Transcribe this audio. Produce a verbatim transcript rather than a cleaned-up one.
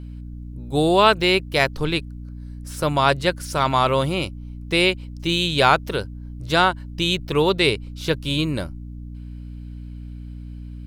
गोवा दे Catholic समाजक समारोहें ते तीयात्र जां तीत्रो दे शकीन न।